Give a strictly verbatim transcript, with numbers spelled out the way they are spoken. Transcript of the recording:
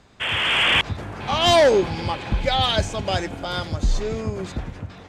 Oh my God, somebody find my shoes.